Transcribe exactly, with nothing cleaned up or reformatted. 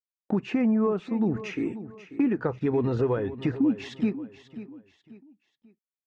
к учению о случае, или, как его называют технически,